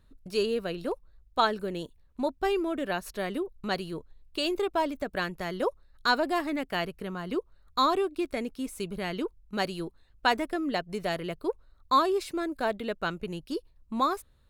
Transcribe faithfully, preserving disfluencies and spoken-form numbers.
జెఎవైలో పాల్గొనే ముప్పై మూడు రాష్ట్రాలు మరియు కేంద్రపాలిత ప్రాంతాల్లో అవగాహన కార్యక్రమాలు, ఆరోగ్య తనిఖీ శిబిరాలు మరియు పథకం లబ్ధిదారులకు ఆయుష్మాన్ కార్డుల పంపిణీకి మాస్